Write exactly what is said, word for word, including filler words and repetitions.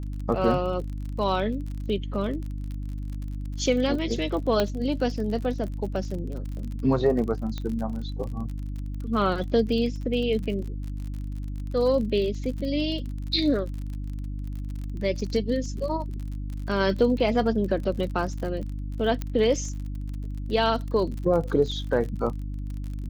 Okay. Corn, sweet corn. Shimla मिर्च okay, मेरे को पर्सनली पसंद है पर सबको पसंद नहीं होता। मुझे नहीं पसंद शिमला मिर्च तो। हाँ। हाँ, तो दीज थ्री यू कैन। तो बेसिकली वेजिटेबल्स को अ, तुम कैसा पसंद करते हो अपने पास्ता में? थोड़ा क्रिस्प या कुक्ड? वह क्रिस्प टाइप का।